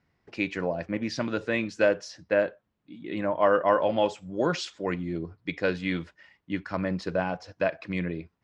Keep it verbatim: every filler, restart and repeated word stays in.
your life, maybe some of the things that that you know are are almost worse for you because you've you've come into that that community.